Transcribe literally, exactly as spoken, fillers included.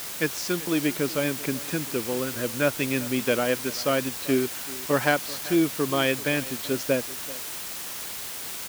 It's simply because I am contemptible and have nothing in me that I have decided to, perhaps too for my advantage, as that